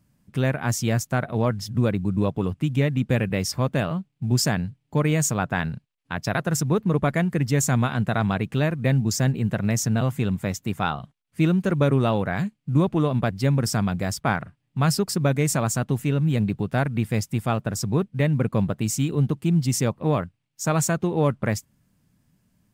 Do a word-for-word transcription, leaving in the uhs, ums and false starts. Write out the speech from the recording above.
Claire Asia Star Awards dua ribu dua puluh tiga di Paradise Hotel, Busan, Korea Selatan. Acara tersebut merupakan kerjasama antara Marie Claire dan Busan International Film Festival. Film terbaru Laura, dua puluh empat jam bersama Gaspar, masuk sebagai salah satu film yang diputar di festival tersebut dan berkompetisi untuk Kim Ji Seok Award, salah satu award prestisius